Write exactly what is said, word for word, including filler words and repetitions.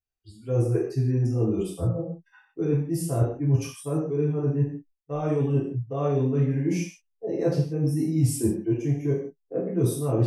Biz biraz da içeriğimizi alıyoruz kanka. Böyle bir saat, bir buçuk saat böyle hani bir dağ yolu, dağ yolunda yürüyüş e, gerçekten bizi iyi hissettiriyor. Çünkü ya biliyorsun abi